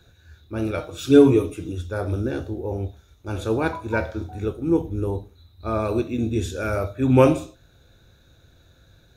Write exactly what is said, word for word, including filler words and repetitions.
Mang là có siêu yêu chuyện Islam mình nè tu ông ngàn sawat kilat kilat cũng nộp no within this uh, few months